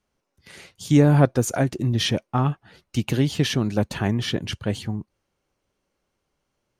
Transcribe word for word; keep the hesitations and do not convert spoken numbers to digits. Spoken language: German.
Hier hat das altindische "a" die griechische und lateinische Entsprechung.